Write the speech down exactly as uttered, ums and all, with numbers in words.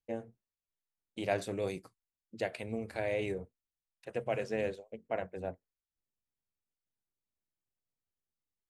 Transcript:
ir al zoológico, ya que nunca he ido. ¿Qué te parece eso, eh, para empezar?